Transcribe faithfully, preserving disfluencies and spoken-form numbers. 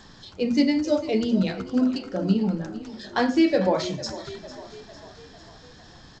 incidence of anaemia, खून की कमी होना, अनसेफ अबॉर्शंस,